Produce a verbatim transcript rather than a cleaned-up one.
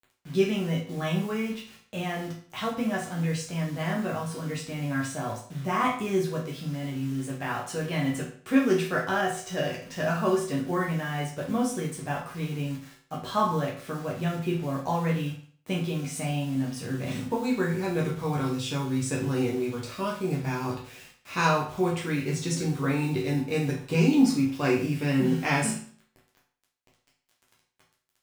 giving the language and helping us understand them, but also understanding ourselves. That is what the Humanities is about. So again, it's a privilege for us to, to host and organize, but mostly it's about creating a public for what young people are already thinking, saying, and observing. Well, we were we had another poet on the show recently, and we were talking about how poetry is just ingrained in, in the games we play, even as